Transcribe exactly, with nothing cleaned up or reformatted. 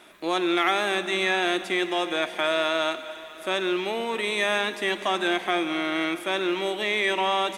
والعاديات ضبحا فالموريات قدحا فالمغيرات